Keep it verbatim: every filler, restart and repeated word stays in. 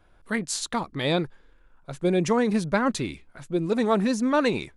Great Scott, man! I've been enjoying his bounty. I've been living on his money.